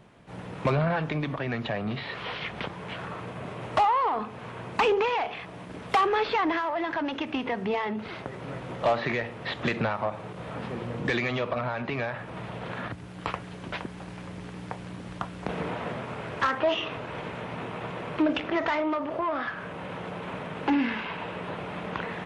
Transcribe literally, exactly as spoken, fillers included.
Maghahunting din ba kayo ng Chinese? Oo. Ay, hindi. Tama siya. Nahawa lang kami kay Tita Bian. O, sige. Split na ako. Galingan niyo pang hunting, ha? Ate, magkik na tayong mabuko, ha? Mm.